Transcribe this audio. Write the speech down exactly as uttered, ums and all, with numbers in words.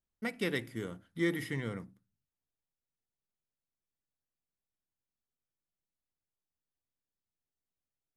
gerekiyor diye düşünüyorum.